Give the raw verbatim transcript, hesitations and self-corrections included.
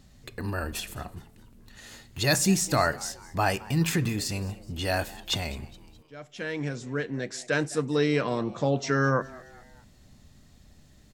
emerged from. Jesse starts by introducing Jeff Chang. Jeff Chang has written extensively on culture,